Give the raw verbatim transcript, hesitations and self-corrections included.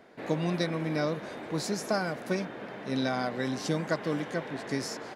común denominador, pues esta fe en la religión católica, pues que es